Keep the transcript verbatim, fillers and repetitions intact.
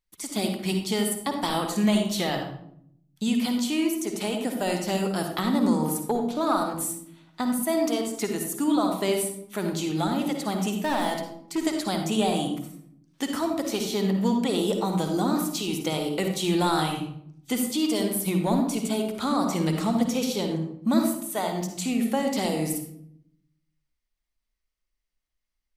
to take pictures about nature. You can choose to take a photo of animals or plants and send it to the school office from July the twenty-third to the twenty-eighth. The competition will be on the last Tuesday of July. The students who want to take part in the competition must send two photos.